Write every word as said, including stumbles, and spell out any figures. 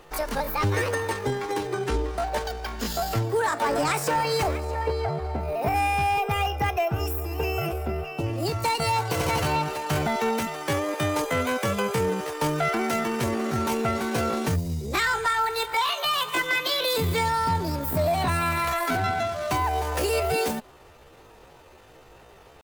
Kula payaso hiyo. Eh, naitwa Denisi. Itaje, itaje. Naomba unipende kama nilivyo mimsela. Hivi